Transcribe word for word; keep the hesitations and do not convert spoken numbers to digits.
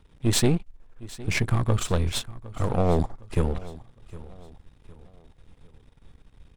You see, the Chicago slaves are all killed.